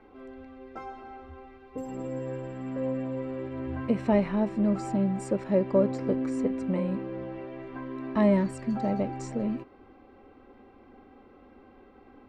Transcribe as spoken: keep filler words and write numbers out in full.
If I have no sense of how God looks at me, I ask him directly.